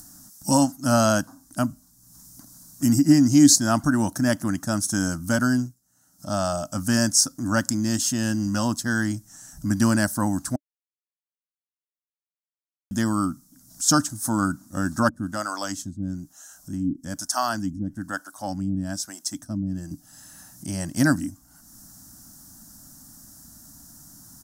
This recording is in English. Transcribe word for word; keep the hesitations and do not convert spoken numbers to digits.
Well, uh, I'm in, in Houston. I'm pretty well connected when it comes to veteran uh, events, recognition, military. I've been doing that for over twenty. They were searching for a director of donor relations, and the at the time the executive director called me and asked me to come in and and interview.